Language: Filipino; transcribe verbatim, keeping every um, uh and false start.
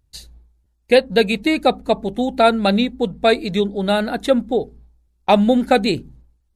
Ket dagiti kapkapututan manipud pay idiununan at tiyempo. Ammom kadi,